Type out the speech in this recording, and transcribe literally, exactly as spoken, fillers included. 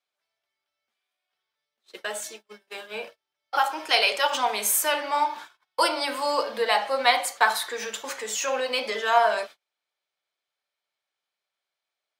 Je sais pas si vous le verrez. Par contre l'highlighter j'en mets seulement au niveau de la pommette parce que je trouve que sur le nez déjà... Euh,